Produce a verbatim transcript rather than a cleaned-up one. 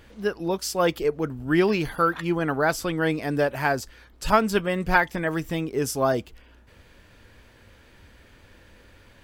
that looks like it would really hurt you in a wrestling ring and that has tons of impact and everything is like